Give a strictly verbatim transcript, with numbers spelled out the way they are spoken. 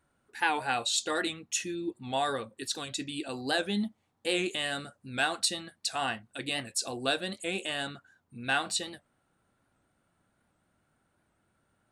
Powwow starting tomorrow. It's going to be eleven a m Mountain Time. Again, it's eleven a m Mountain